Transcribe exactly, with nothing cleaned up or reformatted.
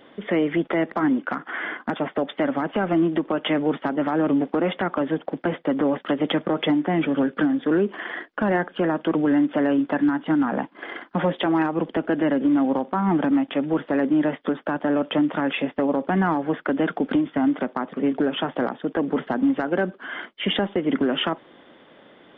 să evite panica. Această observație a venit după ce Bursa de Valori București a căzut cu peste douăsprezece la sută în jurul prânzului, ca reacție la turbulențele internaționale. A fost cea mai abruptă cădere din Europa, în vreme ce bursele din restul statelor central și est-europene au avut scăderi cuprinse între patru virgulă șase la sută, bursa din Zagreb, și șase virgulă șapte la sută